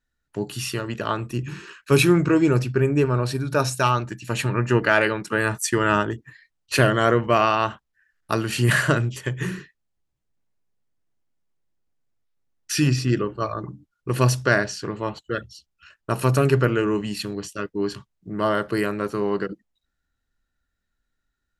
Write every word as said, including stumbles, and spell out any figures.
pochissimi abitanti, facevi un provino, ti prendevano seduta stante, ti facevano giocare contro le nazionali. Cioè, una roba allucinante. Sì, sì, lo fa, lo fa spesso, lo fa spesso. L'ha fatto anche per l'Eurovision questa cosa. Vabbè, poi è andato...